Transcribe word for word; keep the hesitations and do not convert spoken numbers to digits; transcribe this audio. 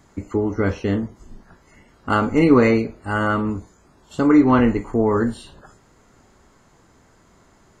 full dress in. Um, anyway, um, somebody wanted the chords.